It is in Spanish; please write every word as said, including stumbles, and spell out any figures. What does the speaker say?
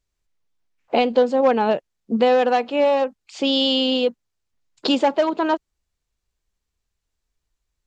Entonces, bueno, de, de verdad que si quizás te gustan las